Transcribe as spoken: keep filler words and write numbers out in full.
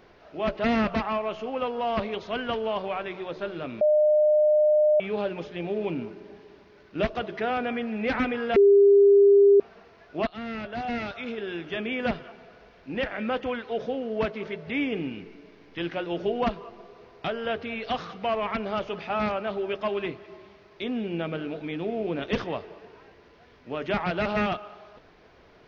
وتابع رسول الله صلى الله عليه وسلم. أيها المسلمون، لقد كان من نعم الله وآلائه الجميلة نعمة الأخوة في الدين، تلك الأخوة التي أخبر عنها سبحانه بقوله إنما المؤمنون إخوة، وجعلها